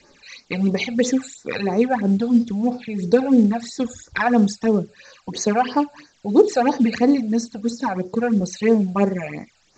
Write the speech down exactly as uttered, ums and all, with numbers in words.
يعني باحب أشوف لعيبة عندهم طموح يفضلوا ينافسوا في أعلى مستوى، وبصراحة وجود صلاح بيخلّي الناس تبُص على الكرة المصرية من برّه يعني.